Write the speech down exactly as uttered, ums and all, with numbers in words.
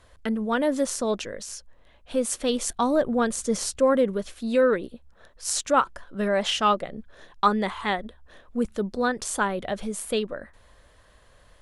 And one of the soldiers, his face all at once distorted with fury, struck Vereshchagin on the head with the blunt side of his saber.